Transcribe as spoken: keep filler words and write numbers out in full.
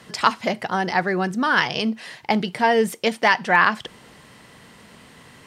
topic on everyone's mind. And because if that draft